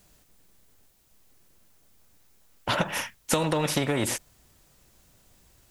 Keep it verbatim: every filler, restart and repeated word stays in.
这种东西可以吃